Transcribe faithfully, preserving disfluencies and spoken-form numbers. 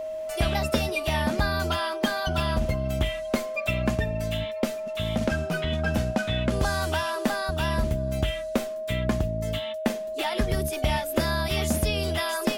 Днем рождения, мама, мама. Мама, мама, я люблю тебя, знаешь, сильно.